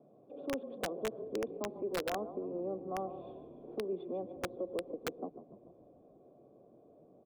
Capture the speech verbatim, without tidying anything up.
As pessoas que estamos a receber são cidadãos e nenhum de nós, felizmente, passou pela situação.